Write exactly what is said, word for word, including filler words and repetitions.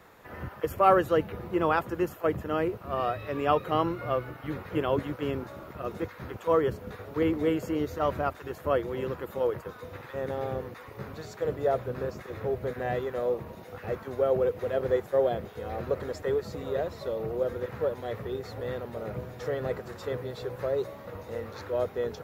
As far as like, you know, after this fight tonight uh, and the outcome of you, you know, you being uh, vic victorious, where, where you see yourself after this fight? What are you looking forward to? And um, I'm just going to be optimistic, hoping that, you know, I do well with whatever they throw at me. Uh, I'm looking to stay with C E S, so whoever they put in my face, man, I'm going to train like it's a championship fight and just go out there and try.